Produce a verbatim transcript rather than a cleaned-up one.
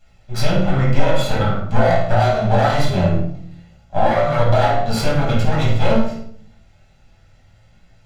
Exemplary gifts that are brought by the wise men are about December the twenty-fifth.